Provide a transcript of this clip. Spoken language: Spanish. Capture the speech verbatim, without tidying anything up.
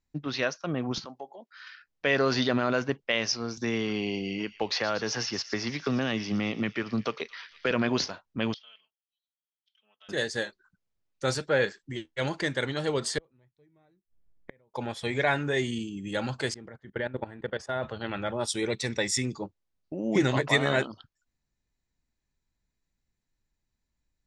entusiasta, me gusta un poco, pero si ya me hablas de pesos, de boxeadores así específicos, men, ahí sí me, me pierdo un toque, pero me gusta, me gusta verlo como tal. Sí, sí. Entonces, pues, digamos que en términos de boxeo no estoy mal, pero como soy grande y digamos que siempre estoy peleando con gente pesada, pues me mandaron a subir ochenta y cinco y Uy, no me tienen, papá,